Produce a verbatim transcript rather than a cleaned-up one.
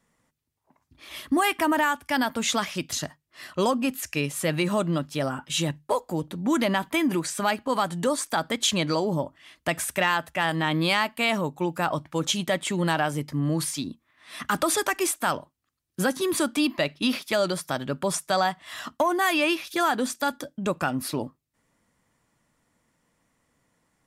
Moje kamarádka na to šla chytře. Logicky se vyhodnotila, že pokud bude na Tinderu swipovat dostatečně dlouho, tak zkrátka na nějakého kluka od počítačů narazit musí. A to se taky stalo. Zatímco týpek ji chtěl dostat do postele, ona jej chtěla dostat do kanclu.